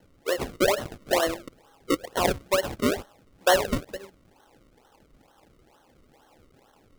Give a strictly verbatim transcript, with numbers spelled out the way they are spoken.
with just one is Southwestern Vitamin.